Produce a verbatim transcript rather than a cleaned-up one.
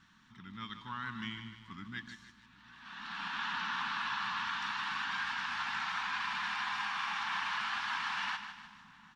Get another crime meme for the next.